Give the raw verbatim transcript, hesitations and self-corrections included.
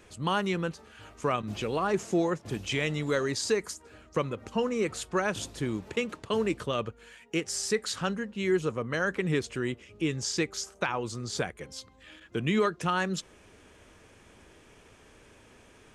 Monument from July fourth to January sixth. From the Pony Express to Pink Pony Club, it's six hundred years of American history in six thousand seconds. The New York Times